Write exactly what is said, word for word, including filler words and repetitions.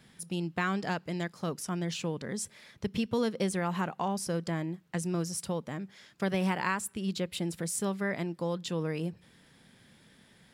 being bound up in their cloaks on their shoulders. The people of Israel had also done as Moses told them, for they had asked the Egyptians for silver and gold jewelry